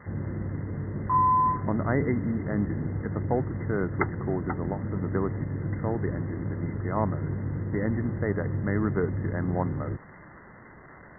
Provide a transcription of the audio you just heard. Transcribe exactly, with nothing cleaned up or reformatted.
On I A E engines, if a fault occurs which causes a loss of ability to control the engines in E P R mode, the engine fadex may revert to M one mode.